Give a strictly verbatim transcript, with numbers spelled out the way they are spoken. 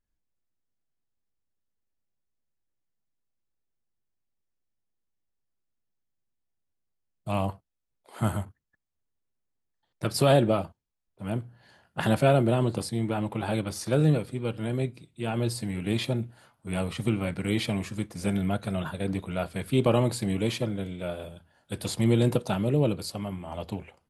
اه. طب سؤال بقى. تمام. احنا فعلا بنعمل تصميم، بنعمل كل حاجه، بس لازم يبقى في برنامج يعمل سيميوليشن ويشوف الفايبريشن ويشوف اتزان المكنه والحاجات دي كلها. ففي برامج سيميوليشن للتصميم اللي انت بتصممه، ولا بتصمم على طول؟